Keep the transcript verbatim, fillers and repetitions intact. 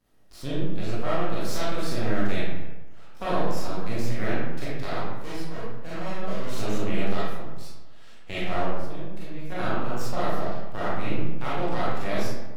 Zoom is a product of Cypress Entertainment. Follow us on Instagram, TikTok, Facebook, and all other social media platforms. Hey Power can be found on Spotify, Podbean, Apple Podcasts,